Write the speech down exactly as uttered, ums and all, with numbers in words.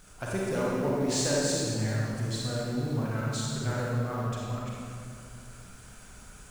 I think that what we said sitting there, at least, I might ask, but I don't know too much.